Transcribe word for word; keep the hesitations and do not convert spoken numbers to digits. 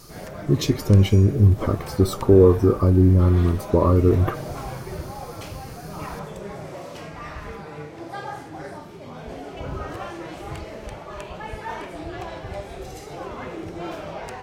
Each extension impacts the score of the I D E elements by either increasing